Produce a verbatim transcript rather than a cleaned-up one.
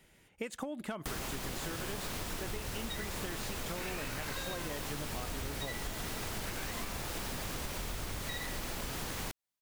It's cold comfort to conservatives that they increase their seat total and have a slight edge in the popular vote.